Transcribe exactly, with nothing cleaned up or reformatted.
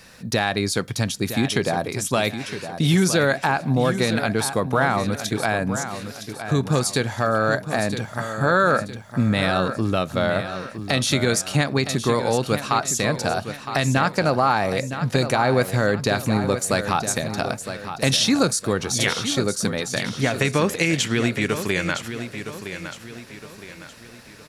daddies or potentially daddies future daddies. Potentially like future daddies. User like, at Morgan user underscore at Brown Morgan with two N's, who posted her who posted and her, her and her male lover. Male and she goes, can't wait to grow goes, old with hot Santa. With hot and not gonna lie, not gonna the guy lie, with her definitely looks like hot Santa. Looks like hot and Santa. She looks gorgeous too. Yeah. She, she looks, looks amazing. Yeah, they both age really beautifully in that.